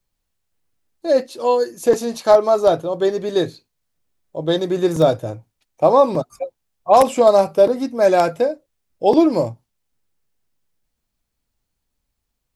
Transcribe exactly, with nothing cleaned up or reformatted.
Hiç o sesini çıkarmaz zaten. O beni bilir. O beni bilir zaten. Tamam mı? Sen al şu anahtarı, git Melahat'e. Olur mu?